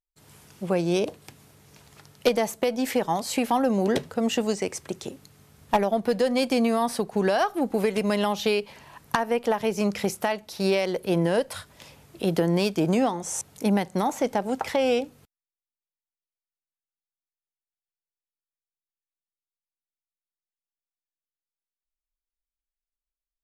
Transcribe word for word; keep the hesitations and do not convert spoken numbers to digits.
vous voyez, et d'aspects différents suivant le moule, comme je vous ai expliqué. Alors on peut donner des nuances aux couleurs, vous pouvez les mélanger avec la résine cristal qui elle est neutre et donner des nuances. Et maintenant c'est à vous de créer.